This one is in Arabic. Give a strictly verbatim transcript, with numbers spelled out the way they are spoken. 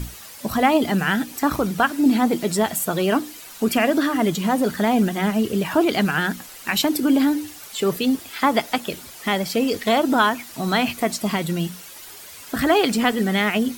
وخلايا الأمعاء تأخذ بعض من هذه الأجزاء الصغيرة وتعرضها على جهاز الخلايا المناعي اللي حول الأمعاء عشان تقول لها شوفي هذا أكل، هذا شيء غير ضار وما يحتاج تهاجميه. فخلايا الجهاز المناعي